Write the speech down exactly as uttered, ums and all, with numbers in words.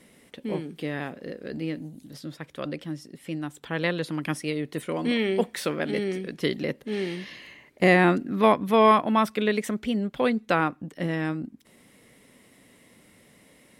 Mm. Och eh, det, som sagt var, det kan finnas paralleller som man kan se utifrån mm. också väldigt mm. tydligt. Mm. Eh, vad, vad, om man skulle liksom pinpointa eh,